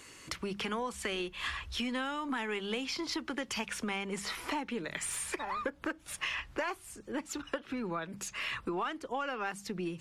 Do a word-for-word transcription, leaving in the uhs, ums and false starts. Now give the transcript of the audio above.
We can all say, you know, my relationship with the tax man is fabulous. that's, that's that's what we want. We want all of us to be